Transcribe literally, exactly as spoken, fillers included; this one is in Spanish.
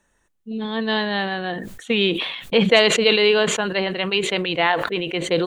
No, no, no, no, no. Sí, este, a veces yo le digo eso a Andrés, y Andrés me dice: "Mira, tiene que ser